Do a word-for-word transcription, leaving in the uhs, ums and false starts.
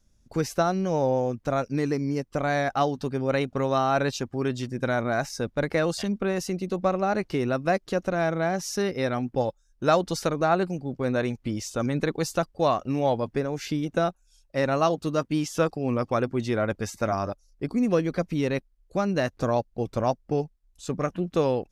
quest'anno tra, nelle mie tre auto che vorrei provare c'è pure G T tre R S, perché ho sempre sentito parlare che la vecchia tre R S era un po' l'auto stradale con cui puoi andare in pista, mentre questa qua, nuova, appena uscita, era l'auto da pista con la quale puoi girare per strada. E quindi voglio capire quando è troppo troppo, soprattutto